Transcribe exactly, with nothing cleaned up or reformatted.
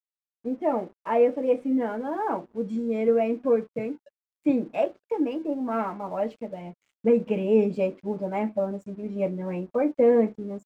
Então, aí eu falei assim, não, não, não, o dinheiro é importante. Sim, é que também tem uma, uma lógica da, da igreja e tudo, né? Falando assim que o dinheiro não é importante, não